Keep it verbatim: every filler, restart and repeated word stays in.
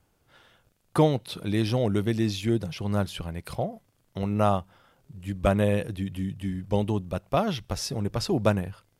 Quand les gens ont levé les yeux d'un journal sur un écran, on a du, banner, du, du, du bandeau de bas de page, passé, on est passé au banner.